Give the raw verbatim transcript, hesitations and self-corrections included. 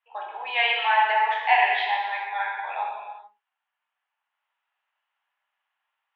hogy ujjaimmal, de most erősen megmarkolom.